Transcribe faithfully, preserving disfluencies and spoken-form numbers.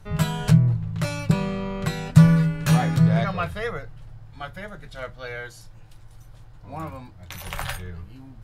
Right, exactly. You know, my favorite, my favorite guitar players. One of them. I think that's two. You